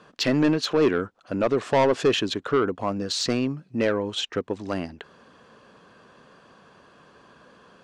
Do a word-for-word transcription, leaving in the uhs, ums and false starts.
Ten minutes later, another fall of fishes occurred upon this same narrow strip of land.